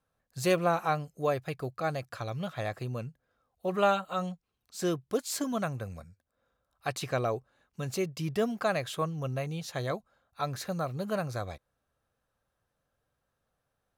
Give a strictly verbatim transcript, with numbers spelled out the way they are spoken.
जेब्ला आं वाइ-फाइखौ कानेक्ट खालामनो हायाखैमोन, अब्ला आं जोबोद सोमोनांदोंमोन। आथिखालाव मोनसे दिदोम कानेक्सन मोन्नायनि सायाव आं सोनारनो गोनां जाबाय।